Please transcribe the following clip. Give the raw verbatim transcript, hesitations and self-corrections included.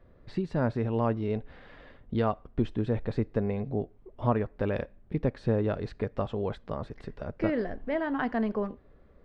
sisään siihen lajiin ja pystyisi ehkä sitten niin kuin harjoittelemaan itsekseen ja iskee taas uudestaan sit sitä. Että... Kyllä, meillä on aika niin kuin